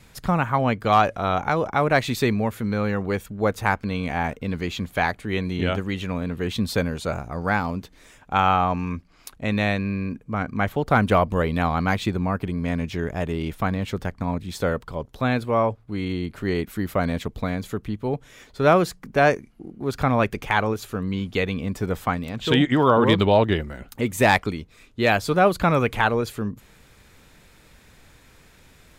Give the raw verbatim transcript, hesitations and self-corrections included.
It's kind of how I got, uh, I, w- I would actually say more familiar with what's happening at Innovation Factory and the, yeah. the regional innovation centers uh, around. Um, and then my, my full-time job right now, I'm actually the marketing manager at a financial technology startup called Planswell. We create free financial plans for people. So that was that was kind of like the catalyst for me getting into the financial. So you, you were already world. in the ballgame then. Exactly. Yeah. So that was kind of the catalyst for